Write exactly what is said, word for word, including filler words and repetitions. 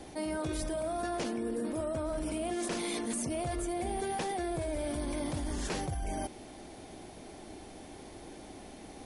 Что любовь есть на свете.